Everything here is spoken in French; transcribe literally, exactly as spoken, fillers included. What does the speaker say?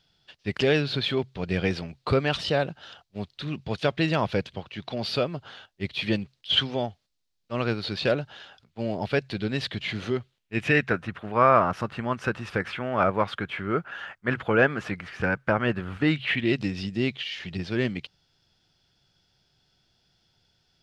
C'est que les réseaux sociaux, pour des raisons commerciales, vont tout, pour te faire plaisir en fait, pour que tu consommes et que tu viennes souvent dans le réseau social, vont en fait te donner ce que tu veux. Et tu sais, tu éprouveras un sentiment de satisfaction à avoir ce que tu veux. Mais le problème, c'est que ça permet de véhiculer des idées que je suis désolé, mais